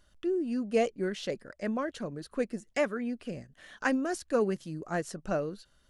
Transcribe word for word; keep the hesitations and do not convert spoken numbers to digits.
Do you get your shaker and march home as quick as ever you can. I must go with you, I suppose."